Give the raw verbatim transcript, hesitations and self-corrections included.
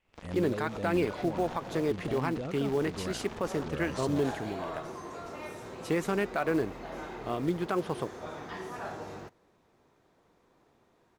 이는 각 당의 후보 확정에 필요한 대의원의 칠십 퍼센트를 넘는 규모입니다. 재선에 따르는 민주당 소속